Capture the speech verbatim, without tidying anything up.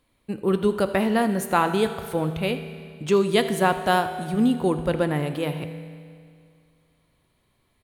اردو کا پہلا نستعلیق فونٹ ہے جو یک ضابطہ یونیکوڈ پر بنایا گیا ہے۔